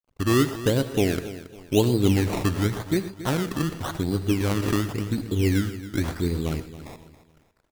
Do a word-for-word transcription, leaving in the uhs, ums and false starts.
Today's battle, one of the most suggestive and interesting of the writers of the early Israelites.